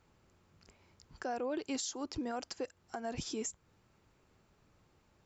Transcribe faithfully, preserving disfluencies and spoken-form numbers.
король и шут мертвый анархист